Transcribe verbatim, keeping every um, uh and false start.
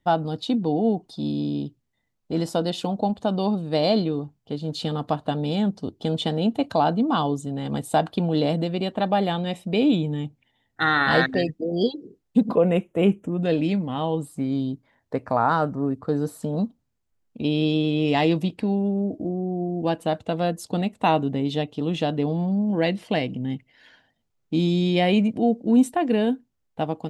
passado notebook. Ele só deixou um computador velho que a gente tinha no apartamento, que não tinha nem teclado e mouse, né? Mas sabe que mulher deveria trabalhar no F B I, né? Aí Ah, peguei e conectei tudo ali, mouse, teclado e coisa assim. E aí eu vi que o, o WhatsApp estava desconectado, daí já aquilo já deu um red flag, né? E aí o, o Instagram estava